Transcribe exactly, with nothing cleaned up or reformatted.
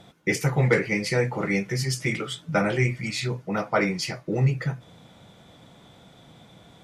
Esta convergencia de corrientes y estilos dan al edificio una apariencia única.